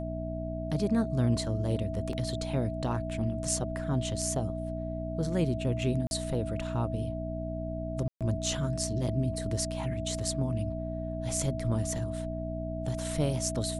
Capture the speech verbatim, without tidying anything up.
I did not learn till later that the esoteric doctrine of the subconscious self was Lady Georgina's favorite hobby. The moment chance led me to this carriage this morning, I said to myself, that face, those